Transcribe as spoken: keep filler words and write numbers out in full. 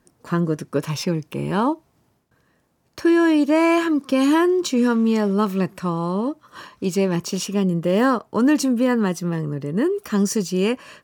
광고 듣고 다시 올게요. 토요일에 함께한 주현미의 러브레터 이제 마칠 시간인데요. 오늘 준비한 마지막 노래는 강수지의